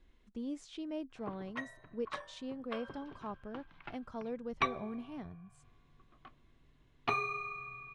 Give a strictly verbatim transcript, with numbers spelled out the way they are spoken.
These she made drawings, which she engraved on copper and colored with her own hands.